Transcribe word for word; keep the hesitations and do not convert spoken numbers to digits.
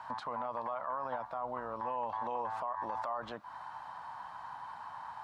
to another level. Early, I thought we were a little, little lethargic.